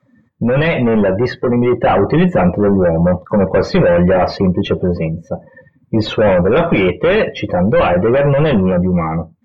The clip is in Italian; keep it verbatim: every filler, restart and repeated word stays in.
Non è nella disponibilità utilizzante dell'uomo, come qualsivoglia la semplice presenza. Il suono della quiete, citando Heidegger, non è nulla di umano.